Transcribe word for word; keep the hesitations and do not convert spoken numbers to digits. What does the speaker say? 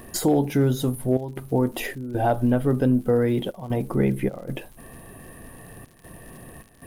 Soldiers of World War Two have never been buried on a graveyard.